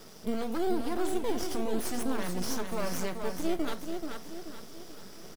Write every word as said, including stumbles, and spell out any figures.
Ну, ви, я розумію, що ми всі знаємо, що поезія потрібна.